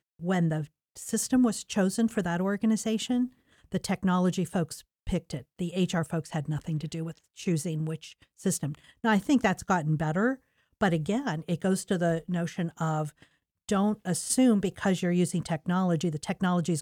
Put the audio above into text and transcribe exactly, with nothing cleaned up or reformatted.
when the system was chosen for that organization, the technology folks picked it. The H R folks had nothing to do with choosing which system. Now, I think that's gotten better, but again, it goes to the notion of don't assume because you're using technology, the technology is